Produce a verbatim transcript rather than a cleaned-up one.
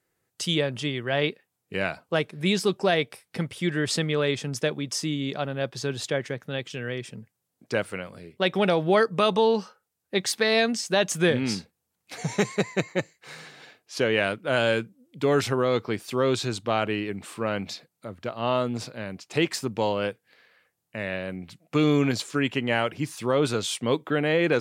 T N G, right? Yeah. Like, these look like computer simulations that we'd see on an episode of Star Trek The Next Generation. Definitely. Like when a warp bubble expands, that's this. Mm. So yeah, uh, Dors heroically throws his body in front of Da'an's and takes the bullet, and Boone is freaking out. He throws a smoke grenade as